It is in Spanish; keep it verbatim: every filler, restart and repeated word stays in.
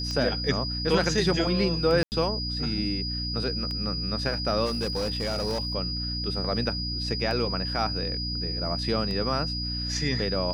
ser, ¿no? Entonces, es un ejercicio yo... muy lindo eso. Si, no sé, no, no, no sé hasta dónde podés llegar vos con tus herramientas. Sé que algo manejás de, de grabación y demás. Sí. Pero